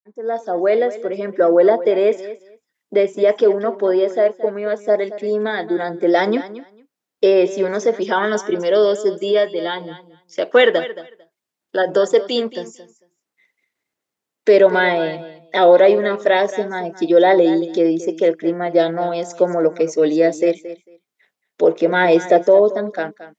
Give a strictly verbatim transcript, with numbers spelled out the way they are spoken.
Antes las abuelas, por ejemplo, abuela Teresa, decía que uno podía saber cómo iba a estar el clima durante el año eh, si uno se fijaba en los primeros doce días del año. ¿Se acuerda? Las doce pintas. Pero, mae, ahora hay una frase, mae, que yo la leí que dice que el clima ya no es como lo que solía ser. Porque, mae, está todo tan cambiado.